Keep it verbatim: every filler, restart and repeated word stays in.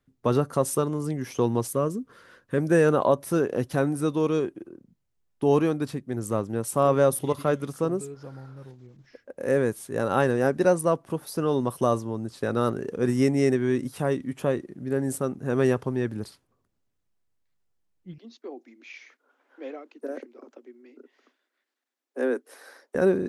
Bacak kaslarınızın güçlü olması lazım. Hem de yani atı e, kendinize doğru doğru yönde çekmeniz lazım. Yani sağa veya Evet, sola geriye kaydırırsanız sıkıldığı zamanlar oluyormuş. evet yani aynen yani biraz daha profesyonel olmak lazım onun için. Yani hani öyle yeni yeni böyle iki ay üç ay bilen insan hemen yapamayabilir. İlginç bir hobiymiş. Merak ettim Ya, şimdi ata binmeyi. evet. Yani